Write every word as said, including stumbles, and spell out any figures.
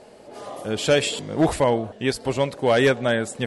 sześć uchwał jest w porządku, a jedna jest nie